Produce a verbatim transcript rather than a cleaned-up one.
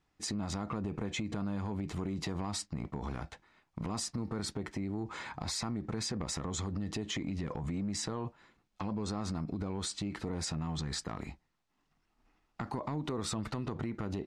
Si na základe prečítaného vytvoríte vlastný pohľad, vlastnú perspektívu a sami pre seba sa rozhodnete, či ide o výmysel alebo záznam udalostí, ktoré sa naozaj stali. Ako autor som v tomto prípade